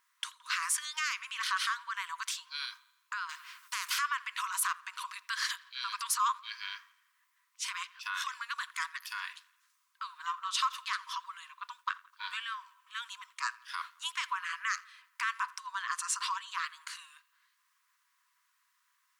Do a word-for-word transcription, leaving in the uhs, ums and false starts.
ถูกหาซื้อง่ายไม่มีราคาค้างเมื่อไหร่เราก็ทิ้งเออแต่ถ้ามันเป็นโทรศัพท์เป็นคอมพิวเตอร์เราก็ต้องซ่อมใช่ไหมคนมันก็เหมือนกันนะเออเราเราชอบทุกอย่างของเขาหมดเลยเราก็ต้องปรับด้วยเรื่องเรื่องนี้เหมือนกันยิ่งไปกว่านั้นน่ะการปรับตัวมันอาจจะสะท้อนอีกอย่างหนึ่งคือ